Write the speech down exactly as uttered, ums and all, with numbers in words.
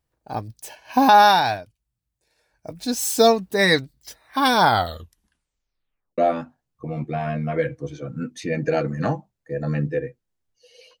I'm tired. I'm just so damn tired. Como en plan, a ver, pues eso, sin enterarme, ¿no? Que no me entere.